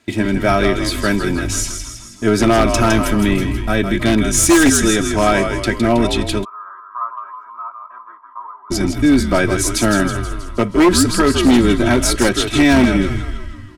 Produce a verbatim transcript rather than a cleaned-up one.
him and valued his friendliness. It was an odd time for me. I had begun to seriously apply technology to I was enthused by this turn, but Bruce approached me with outstretched hand and